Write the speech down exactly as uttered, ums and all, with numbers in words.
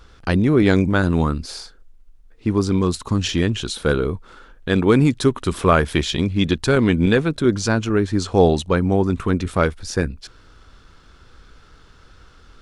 I knew a young man once. He was a most conscientious fellow, and when he took to fly fishing, he determined never to exaggerate his hauls by more than twenty-five percent.